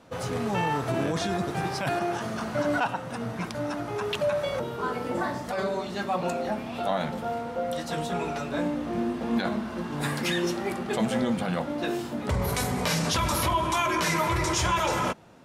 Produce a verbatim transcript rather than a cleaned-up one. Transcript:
친구 오시는 거 되잖아. 아, 네, 괜찮으시죠? 아이고, 이제 밥 먹냐? 아, 예. 이제 점심 먹는데? 네. 점심 좀 저녁.